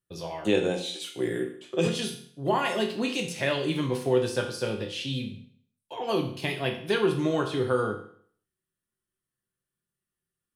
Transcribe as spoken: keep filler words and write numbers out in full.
bizarre. Yeah, that's just weird. Which is why, like, we could tell even before this episode that she followed Kang. Like, there was more to her